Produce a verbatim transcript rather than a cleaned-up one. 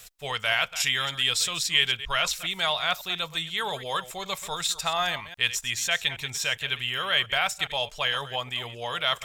For that, she earned the Associated Press Female Athlete of the Year award for the first time. It's the second consecutive year a basketball player won the award after